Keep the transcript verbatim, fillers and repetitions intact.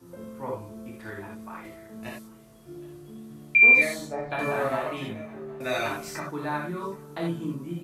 From Eternal Fire. Oops! Tandaan natin, ang eskapularyo ay hindi